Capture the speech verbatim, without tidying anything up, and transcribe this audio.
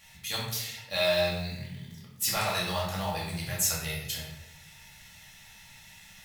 Ehm, si parla del novantanove, quindi pensate, cioè